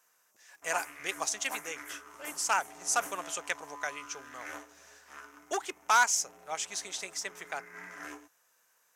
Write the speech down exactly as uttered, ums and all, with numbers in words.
era bastante evidente. A gente sabe, a gente sabe quando a pessoa quer provocar a gente ou não. O que passa, eu acho que isso que a gente tem que sempre ficar